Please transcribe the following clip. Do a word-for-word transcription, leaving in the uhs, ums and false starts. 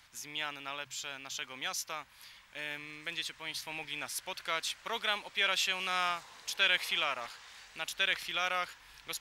zmian na lepsze naszego miasta. Będziecie Państwo mogli nas spotkać. Program opiera się na czterech filarach. Na czterech filarach